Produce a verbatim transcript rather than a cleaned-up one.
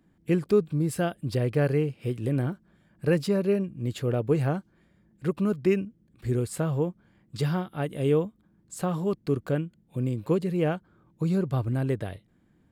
ᱤᱞᱛᱩᱛᱢᱤᱥ ᱟᱜ ᱡᱟᱭᱜᱟ ᱨᱮᱭ ᱦᱮᱡ ᱞᱮᱱᱟ ᱨᱟᱡᱤᱭᱟ ᱨᱮᱱ ᱱᱤᱪᱷᱚᱲᱟ ᱵᱚᱭᱦᱟ ᱨᱩᱠᱱᱩᱫᱫᱤᱱ ᱯᱷᱤᱨᱳᱡ ᱥᱟᱦᱚ, ᱡᱟᱦᱟ ᱟᱡ ᱟᱭᱳ ᱥᱟᱦᱚ ᱛᱩᱨᱠᱟᱱ ᱩᱱᱤ ᱜᱚᱡ ᱨᱮᱭᱟᱜ ᱩᱭᱦᱟᱹᱨ ᱵᱷᱟᱵᱱᱟ ᱞᱮᱫᱟᱭ ᱾